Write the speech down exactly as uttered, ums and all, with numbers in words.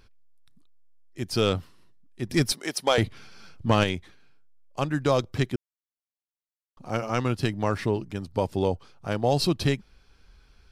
it's a it, it's it's my my underdog pick. I, I'm going to take Marshall against Buffalo. I am also taking